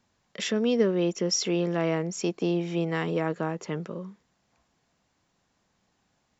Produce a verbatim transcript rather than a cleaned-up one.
Show Me The Way to Sri Layan Sithi Vinayagar Temple